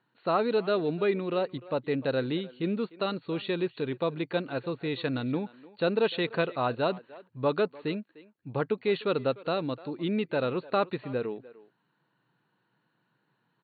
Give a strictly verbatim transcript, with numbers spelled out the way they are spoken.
ಸಾವಿರದ ಒಂಬೈನೂರ ಇಪ್ಪತ್ತೆಂಟರಲ್ಲಿ ಹಿಂದೂಸ್ತಾನ್ ಸೋಷಿಯಲಿಸ್ಟ್ ರಿಪಬ್ಲಿಕನ್ ಅಸೋಸಿಯೇಷನ್ ಅನ್ನು ಚಂದ್ರಶೇಖರ್ ಆಜಾದ್, ಭಗತ್ ಸಿಂಗ್, ಭಟುಕೇಶ್ವರ್ ದತ್ತ ಮತ್ತು ಇನ್ನಿತರರು ಸ್ಥಾಪಿಸಿದರು.